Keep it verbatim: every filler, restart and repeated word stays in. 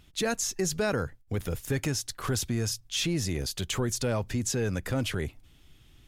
Jets is better, with the thickest, crispiest, cheesiest Detroit-style pizza in the country.